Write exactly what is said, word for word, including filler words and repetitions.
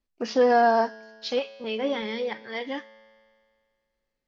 不是谁哪个演员演的来着？